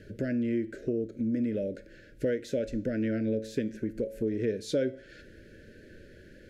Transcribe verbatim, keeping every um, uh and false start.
brand new Korg Minilog. Very exciting brand new analog synth we've got for you here. So